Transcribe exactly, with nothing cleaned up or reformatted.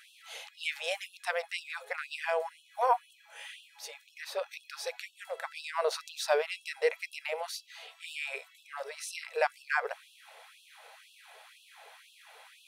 Y viene justamente Dios que nos deja un wow. Sí, eso, entonces, que es lo que pedimos nosotros, saber entender que tenemos, eh, nos dice la palabra.